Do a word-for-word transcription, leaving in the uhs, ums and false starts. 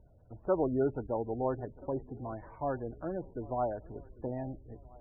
Several years ago, the Lord had placed in my heart an earnest desire to expand